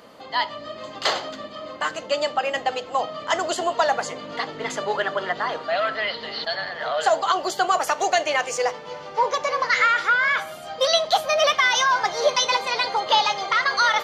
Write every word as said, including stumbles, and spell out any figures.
Dad! Bakit ganyan pa rin ang damit mo? Ano gusto mong palabasin? Dad, pinasabugan na po nila tayo. My order is this. No, no, no, no. So, ang gusto mo, pasabugan din natin sila. Pugat na ng mga ahas! Nilingkis na nila tayo! Maghihintay na lang sila ng kung kailan yung tamang oras